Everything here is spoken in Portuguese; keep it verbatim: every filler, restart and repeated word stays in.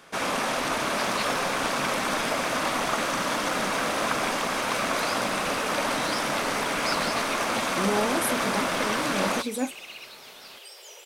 Nossa, que bacana, esse desafio.